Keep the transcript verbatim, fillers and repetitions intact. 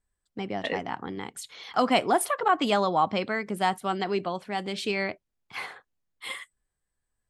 Maybe I'll try that one next. Okay, let's talk about the yellow wallpaper because that's one that we both read this year.